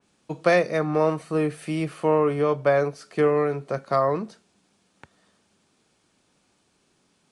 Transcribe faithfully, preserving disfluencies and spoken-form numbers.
To pay a monthly fee for your bank's current account.